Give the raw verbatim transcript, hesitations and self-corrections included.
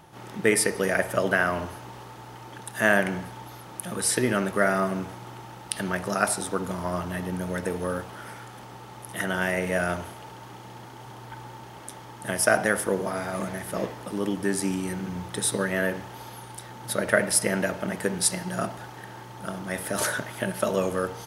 basically I fell down and I was sitting on the ground and my glasses were gone. I didn't know where they were. And I, uh, and I sat there for a while and I felt a little dizzy and disoriented. So I tried to stand up and I couldn't stand up. Um, I fell, I kind of fell over.